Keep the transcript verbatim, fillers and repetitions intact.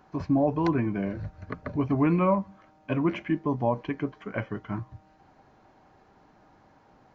a small building there, with a window at which people bought tickets to Africa.